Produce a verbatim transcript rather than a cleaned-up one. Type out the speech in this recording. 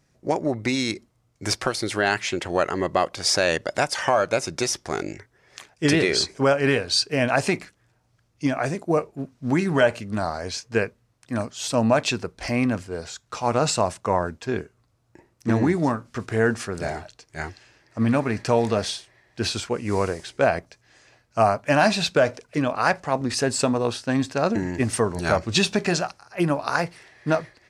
what will be this person's reaction to what I'm about to say? But that's hard. That's a discipline it to is. do. Well, it is. And I think, you know, I think what we recognize that, you know, so much of the pain of this caught us off guard too. You know, mm. we weren't prepared for that. Yeah. yeah. I mean, nobody told us this is what you ought to expect. Uh, and I suspect, you know, I probably said some of those things to other mm. infertile yeah. couples just because, you know, I, not,